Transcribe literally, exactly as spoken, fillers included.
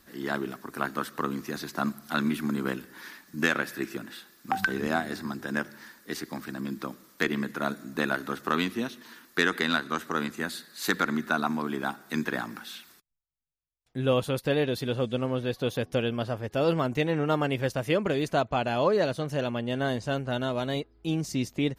y Ávila, porque las dos provincias están al mismo nivel de restricciones. Nuestra idea es mantener ese confinamiento perimetral de las dos provincias, pero que en las dos provincias se permita la movilidad entre ambas. Los hosteleros y los autónomos de estos sectores más afectados mantienen una manifestación prevista para hoy a las once de la mañana en Santa Ana. Van a insistir